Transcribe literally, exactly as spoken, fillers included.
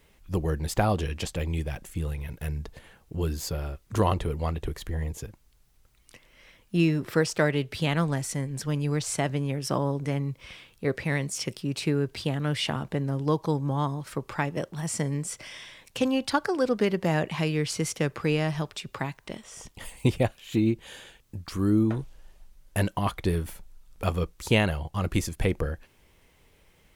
the word nostalgia. Just I knew that feeling and, and was uh, drawn to it, wanted to experience it. You first started piano lessons when you were seven years old, and your parents took you to a piano shop in the local mall for private lessons. Can you talk a little bit about how your sister Priya helped you practice? Yeah, she drew an octave of a piano on a piece of paper.